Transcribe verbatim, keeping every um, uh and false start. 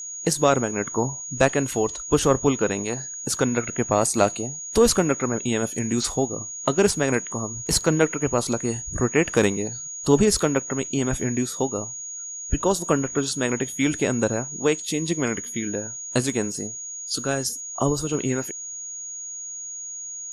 इस bar magnet को back and fourth push और पुल करेंगे इस कंडक्टर के पास लाके, तो इस कंडक्टर में ईएमएफ इंड्यूस होगा। अगर इस मैग्नेट को हम इस कंडक्टर के पास लाके रोटेट करेंगे तो भी इस कंडक्टर में ईएमएफ इंड्यूस होगा, बिकॉज वो कंडक्टर जिस मैग्नेटिक फील्ड के अंदर है वो एक चेंजिंग मैग्नेटिक फील्ड है, as you can see. So guys अब उसमें जो ईएमएफ